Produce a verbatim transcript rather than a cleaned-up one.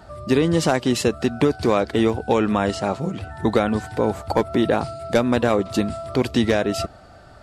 Jireenya isaa keessatti iddootti Waaqayyo oolmaa isaaf oole dhugaanuuf ba'uuf qophiidha. Gammadaa wajjin turtii gaarii.